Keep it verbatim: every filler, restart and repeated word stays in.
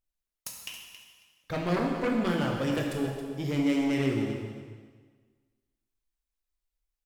Kamau oimana waithatũ ihenya-inĩ rĩu.